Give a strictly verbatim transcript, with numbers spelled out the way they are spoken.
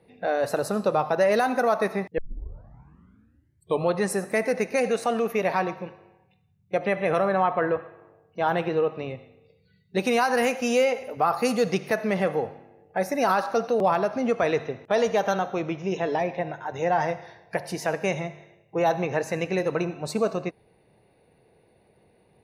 सल्लल्लाहु अलैहि वसल्लम तो बाकायदा ऐलान करवाते थे, तो मुअज्जिन से कहते थे कह दो सल्लू फी रिहालिकुम, कि अपने अपने घरों में नमाज़ पढ़ लो, कि आने की ज़रूरत नहीं है। लेकिन याद रहे कि ये वाकई जो दिक्कत में है वो ऐसे नहीं, आजकल तो वो हालत नहीं जो पहले थे। पहले क्या था, ना कोई बिजली है, लाइट है, ना अंधेरा है, कच्ची सड़कें हैं, कोई आदमी घर से निकले तो बड़ी मुसीबत होती।